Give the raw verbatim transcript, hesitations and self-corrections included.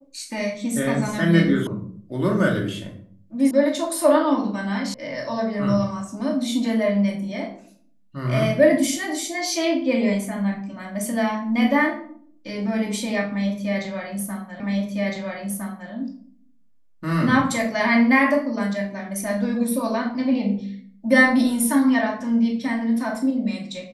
işte his E, sen ne kazanabiliriz. diyorsun? Olur mu öyle bir şey? Biz böyle çok soran oldu bana e, olabilir mi Hı, olamaz mı? Düşüncelerin ne diye. hı, hı. E, böyle düşüne düşüne şey geliyor insanın aklına. Mesela neden e, böyle bir şey yapmaya ihtiyacı var insanların? Yapmaya ihtiyacı var insanların. Ne Hı. yapacaklar? Hani nerede kullanacaklar? Mesela duygusu olan ne bileyim ben bir insan yarattım deyip kendini tatmin mi edecek?